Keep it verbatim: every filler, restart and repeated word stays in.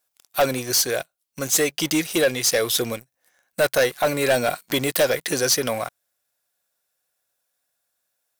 आंनि गोसोआ मोनसे गिदिर हिरानि सायावसोमोन, नाथाय आंनि रांआ बेनि थाखाय थोजासे नङा।